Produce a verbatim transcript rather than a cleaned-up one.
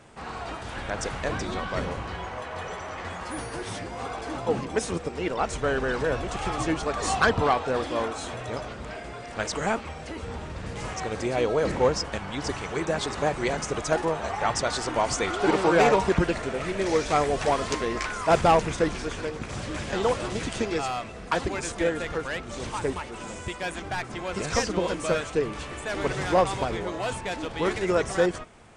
That's an empty jump by the way. Oh, he misses with the needle. That's very, very rare. Mew2King is usually like a sniper out there with those. Yep. Nice grab. It's going to D I away, of course, and Mew2King wave dashes back, reacts to the tech roll, and down smashes him off stage. Beautiful needle. He predicted it. He knew where Silent Wolf wanted to be. That battle for stage positioning. And you know what? Mew2King is, um, I think, the scariest person in stage positioning. Because, in fact, he wasn't He's comfortable in center stage, but he loves fighting. Where's the needle that's safe?